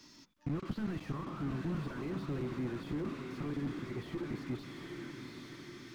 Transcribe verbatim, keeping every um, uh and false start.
No obstant això, en algunes àrees la hibridació fa la identificació difícil.